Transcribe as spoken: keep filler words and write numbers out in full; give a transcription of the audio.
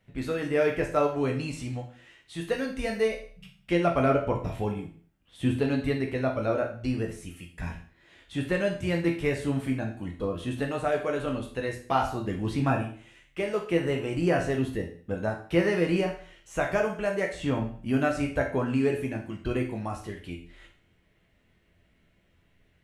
El episodio del día de hoy que ha estado buenísimo. Si usted no entiende qué es la palabra portafolio, si usted no entiende qué es la palabra diversificar, si usted no entiende qué es un financultor, si usted no sabe cuáles son los tres pasos de Gus y Mari, ¿qué es lo que debería hacer usted, verdad? ¿Qué debería? Sacar un plan de acción y una cita con Liber Financultura y con Master Kit.